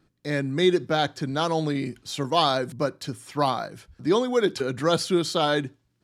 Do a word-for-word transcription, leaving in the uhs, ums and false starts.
and made it back to not only survive, but to thrive. The only way to address suicide